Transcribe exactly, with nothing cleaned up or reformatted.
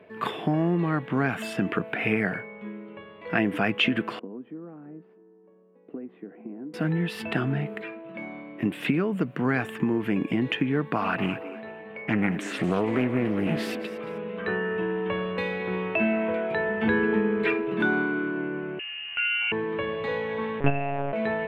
calm our breaths and prepare, I invite you to close your eyes, place your hands on your stomach, and feel the breath moving into your body and then slowly released.